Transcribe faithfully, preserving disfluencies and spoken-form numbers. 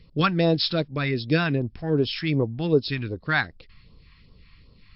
One man stuck by his gun and poured a stream of bullets into the crack.